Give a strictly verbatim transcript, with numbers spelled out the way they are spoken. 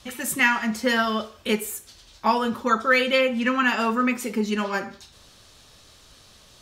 Mix this now until it's all incorporated. You don't want to over mix it because you don't want